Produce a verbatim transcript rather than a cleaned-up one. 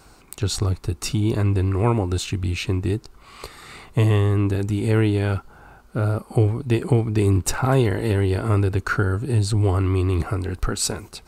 just like the T and the normal distribution did. And uh, the area uh, over the over the entire area under the curve is one, meaning one hundred percent.